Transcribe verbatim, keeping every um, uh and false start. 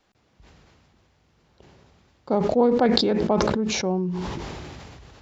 какой пакет подключен